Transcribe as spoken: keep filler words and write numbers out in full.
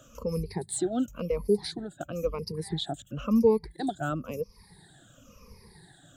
Kommunikation an der Hochschule für angewandte Wissenschaften Hamburg im Rahmen eines